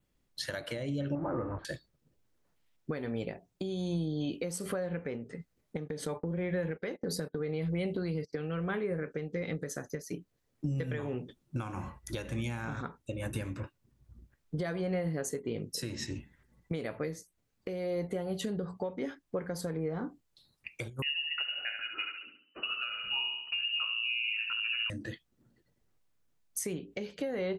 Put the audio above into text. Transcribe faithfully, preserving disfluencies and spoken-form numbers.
¿Será que hay algo malo? No sé. Bueno, mira, y eso fue de repente. Empezó a ocurrir de repente, o sea, tú venías bien, tu digestión normal y de repente empezaste así. Te No, pregunto. no, no, ya tenía, Ajá, tenía tiempo. ya viene desde hace tiempo. Sí, sí. Mira, pues, eh, ¿te han hecho endoscopias por casualidad? Es lo siguiente. Sí, es que de